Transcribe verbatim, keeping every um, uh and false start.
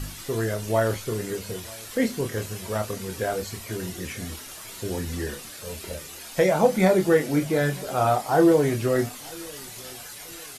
story on Wire Story here says, Facebook has been grappling with data security issues for years. Okay. Hey, I hope you had a great weekend. Uh, I really enjoyed